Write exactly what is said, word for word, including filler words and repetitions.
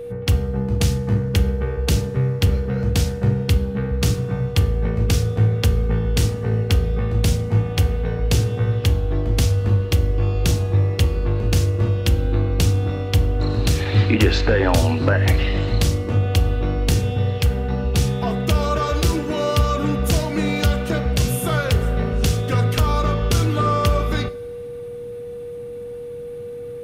You just stay on back. I thought I knew one who told me I kept it safe. Got caught up in loving.